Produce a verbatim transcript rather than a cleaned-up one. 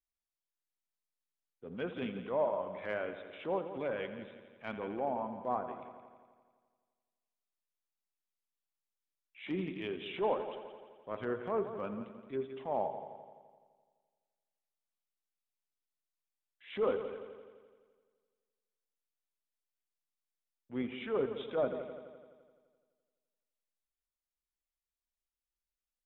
The missing dog has short legs and a long body. She is short, but her husband is tall. Should. We should study.